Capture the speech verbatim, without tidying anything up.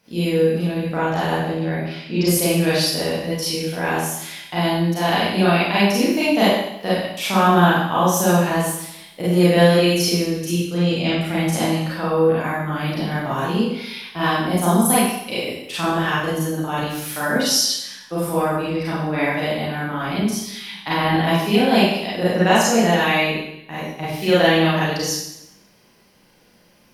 You you know, you brought that up and you're you distinguish the the two for us, and, uh, you know, I I do think that that trauma also has the ability to deeply imprint and encode our mind and our body. Um, it's almost like eh, trauma happens in the body first before we become aware of it in our mind, and I feel like the the best way that I I I feel that I know how to des